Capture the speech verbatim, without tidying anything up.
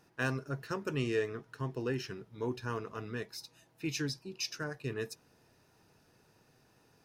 An accompanying compilation, "Motown Unmixed", features each track in its